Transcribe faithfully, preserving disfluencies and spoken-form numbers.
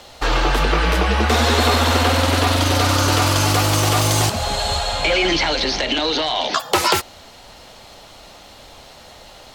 Alien intelligence that knows all.